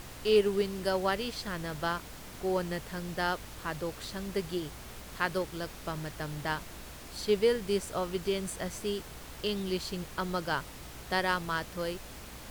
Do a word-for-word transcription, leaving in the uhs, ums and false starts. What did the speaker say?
ꯏꯔꯋꯤꯟꯒ ꯋꯥꯔꯤ ꯁꯥꯅꯕ ꯀꯣꯟꯅꯊꯪꯗ ꯐꯥꯗꯣꯛꯁꯪꯗꯒꯤ ꯊꯥꯗꯣꯛꯂꯛꯄ ꯃꯇꯝꯗ ꯁꯤꯚꯤꯜ ꯗꯤꯁꯑꯣꯕꯤꯗꯤꯌꯦꯟꯁ ꯑꯁꯤ ꯏꯪ ꯂꯤꯁꯤꯡ ꯑꯃꯒ ꯇꯔꯥꯃꯥꯊꯣꯢ